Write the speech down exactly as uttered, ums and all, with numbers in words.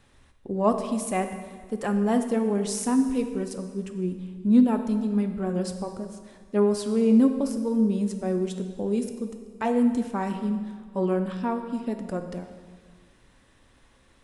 What he said, that unless there were some papers of which we knew nothing in my brother's pockets, there was really no possible means by which the police could identify him or learn how he had got there.